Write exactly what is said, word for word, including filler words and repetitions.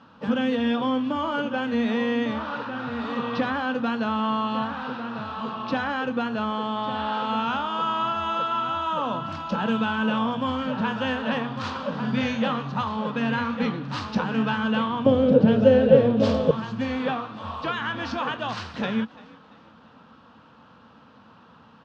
سفره امال بنی کربلا کربلا کربلا منتظره بیا تا برم بی کربلا منتظره بیا جای همه شهدا خیلی